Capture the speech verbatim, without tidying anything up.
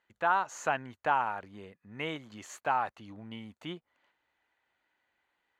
autorità sanitarie negli Stati Uniti